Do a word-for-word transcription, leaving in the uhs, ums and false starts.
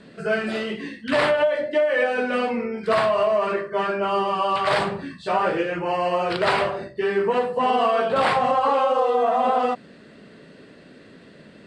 लेके अलमदार का नाम शाहे वाला के वफादार